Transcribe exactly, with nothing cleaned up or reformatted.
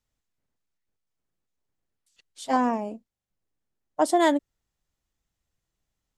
ใช่เพราะฉะนั้น